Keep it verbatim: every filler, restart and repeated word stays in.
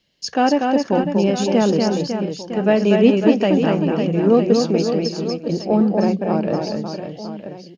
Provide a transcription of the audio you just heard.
Skadig te kom nie stellies nie, terwyl die riet van tyd aan die riool besmet is en onbruikbaar is.